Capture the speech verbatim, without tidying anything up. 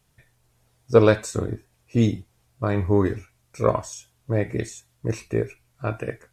Ddyletswydd: Hy, mae'n hwyr, dros, megis, milltir, adeg